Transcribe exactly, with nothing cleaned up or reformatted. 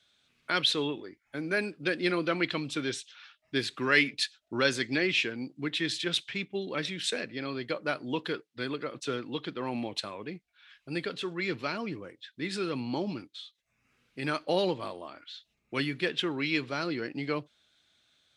Absolutely. And then that, you know, then we come to this this great resignation, which is just people, as you said, you know, they got that look at, they look at to look at their own mortality, and they got to reevaluate. These are the moments in our, all of our lives where you get to reevaluate and you go,